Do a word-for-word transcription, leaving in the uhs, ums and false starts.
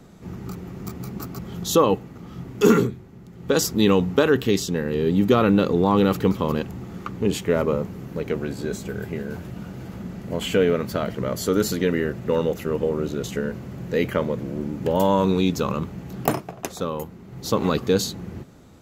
So, best, you know, better case scenario, you've got a long enough component. Let me just grab a, like a resistor here. I'll show you what I'm talking about. So this is going to be your normal through-hole resistor. They come with long leads on them. So something like this.